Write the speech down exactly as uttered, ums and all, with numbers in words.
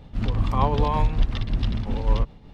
For how long?